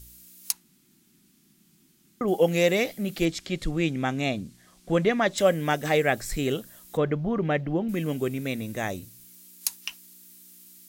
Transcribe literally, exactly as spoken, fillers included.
Buru ong'ere nikech kit winy mang'eny, kuonde machon mag Hyrax Hill, kod bur maduong' miluongo ni Menengai.